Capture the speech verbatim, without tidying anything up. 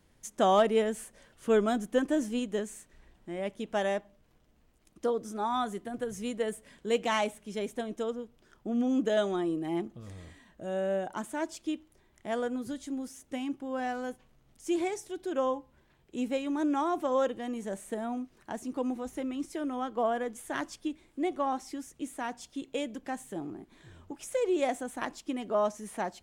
histórias, formando tantas vidas, né, aqui para todos nós, e tantas vidas legais que já estão em todo o mundão aí, né? Uhum. Uh, a Satic, ela, nos últimos tempos, ela se reestruturou e veio uma nova organização, assim como você mencionou agora, de Satic Negócios e Satic Educação, né? O que seria essa Satic Negócios e Satic